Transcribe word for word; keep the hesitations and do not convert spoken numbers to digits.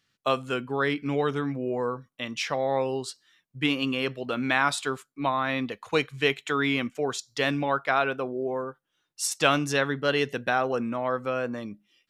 of the Great Northern War and Charles being able to mastermind a quick victory and force Denmark out of the war, stuns everybody at the Battle of Narva, and then